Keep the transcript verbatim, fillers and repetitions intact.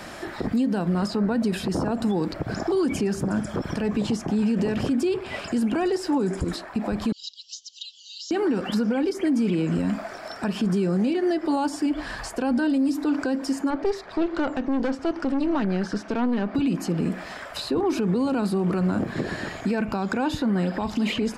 Недавно освободившийся от вод. Было тесно. Тропические виды орхидей избрали свой путь и, покинув землю, взобрались на деревья. Орхидеи умеренной полосы страдали не столько от тесноты, сколько от недостатка внимания со стороны опылителей. Все уже было разобрано. Ярко окрашенные, пахнущие